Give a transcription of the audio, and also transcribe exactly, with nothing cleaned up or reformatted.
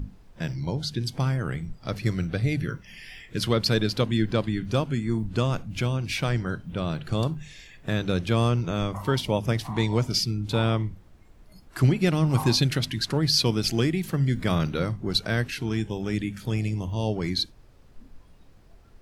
and most inspiring of human behavior. His website is w w w dot john scheimer dot com. And uh, John, uh, first of all, thanks for being with us. And um, can we get on with this interesting story? So this lady from Uganda was actually the lady cleaning the hallways